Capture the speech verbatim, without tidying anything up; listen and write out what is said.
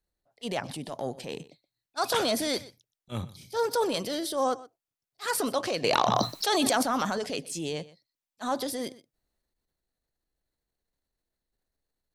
一两句都 OK。然后重点是，嗯，就是重点就是说，他什么都可以聊，就你讲什么，他马上就可以接，然后就是。